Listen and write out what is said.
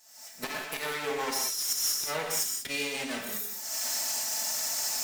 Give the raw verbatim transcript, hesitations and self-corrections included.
that area will start being a